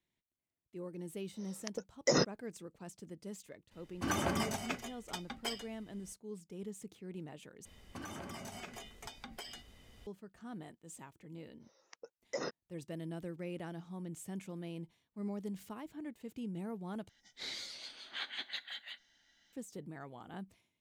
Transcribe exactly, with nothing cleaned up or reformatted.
The organization has sent a public records request to the district, hoping to get details on the program and the school's data security measures for comment this afternoon. There's been another raid on a home in central Maine where more than five hundred fifty marijuana, harvested marijuana,